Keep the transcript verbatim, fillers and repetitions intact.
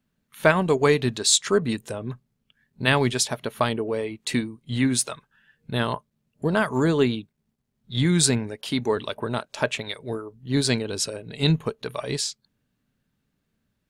found a way to distribute them. Now we just have to find a way to use them. Now, we're not really using the keyboard, like we're not touching it. We're using it as an input device.